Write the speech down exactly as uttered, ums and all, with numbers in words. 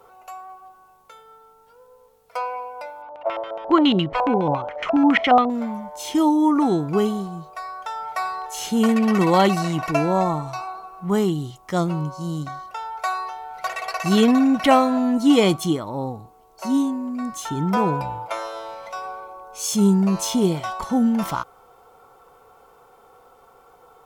桂魄初生秋露微，轻罗已薄未更衣。银筝夜久殷勤弄，心切空乏。